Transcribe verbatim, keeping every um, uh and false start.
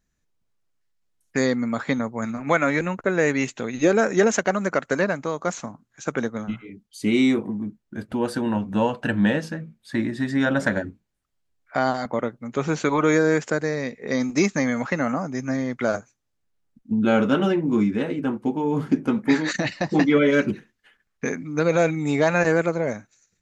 Sí, me imagino, bueno. Bueno, yo nunca la he visto. Ya la, ya la sacaron de cartelera en todo caso, esa película. Y sí, u- estuvo hace unos dos, tres meses. Sí, sí, sí, ya la sacaron. Ah, correcto. Entonces seguro ya debe estar eh, en Disney, me imagino, ¿no? Disney Plus. La verdad no tengo idea y tampoco, tampoco como que vaya a verla. Eh, No me da ni ganas de verla otra vez.